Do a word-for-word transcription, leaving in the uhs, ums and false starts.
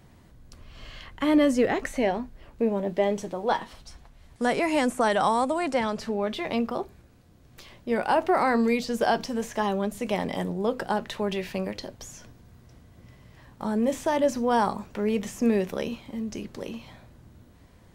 And as you exhale, we want to bend to the left. Let your hand slide all the way down towards your ankle. Your upper arm reaches up to the sky once again and look up towards your fingertips. On this side as well, breathe smoothly and deeply.